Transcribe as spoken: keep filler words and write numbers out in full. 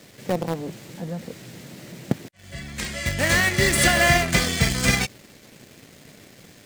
Super bravo, à bientôt.